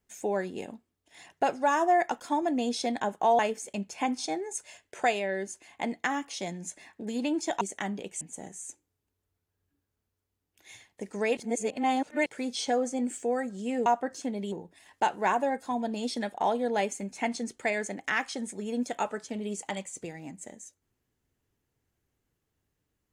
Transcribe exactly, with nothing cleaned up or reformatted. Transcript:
for you, but rather a culmination of all life's intentions, prayers, and actions leading to these and experiences. The greatness in I pre-chosen for you opportunity, but rather a culmination of all your life's intentions, prayers, and actions leading to opportunities and experiences.